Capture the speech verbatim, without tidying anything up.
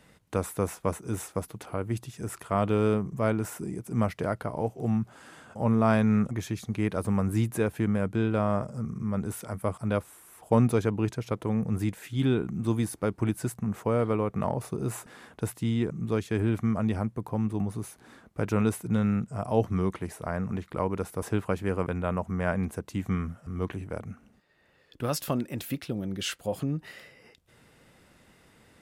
dass das was ist, was total wichtig ist, gerade weil es jetzt immer stärker auch um Online-Geschichten geht. Also man sieht sehr viel mehr Bilder, man ist einfach an der Front solcher Berichterstattung und sieht viel, so wie es bei Polizisten und Feuerwehrleuten auch so ist, dass die solche Hilfen an die Hand bekommen. So muss es bei JournalistInnen auch möglich sein. Und ich glaube, dass das hilfreich wäre, wenn da noch mehr Initiativen möglich werden. Du hast von Entwicklungen gesprochen.